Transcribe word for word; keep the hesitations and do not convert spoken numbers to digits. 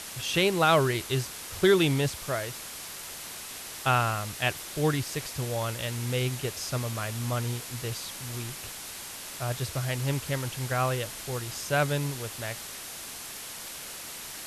Shane Lowry is clearly mispriced um, at forty-six to one and may get some of my money this week. Uh, just behind him, Cameron Tringale at forty-seven with Max